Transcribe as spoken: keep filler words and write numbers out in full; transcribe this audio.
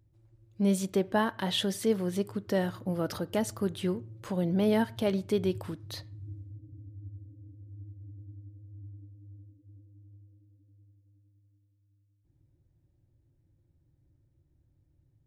N'hésitez pas à chausser vos écouteurs ou votre casque audio pour une meilleure qualité d'écoute.